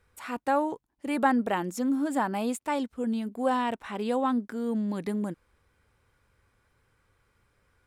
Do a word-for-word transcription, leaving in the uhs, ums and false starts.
छातआव रेबान ब्रान्डजों होजानाय स्टाइलफोरनि गुवार फारियाव आं गोमोदोंमोन!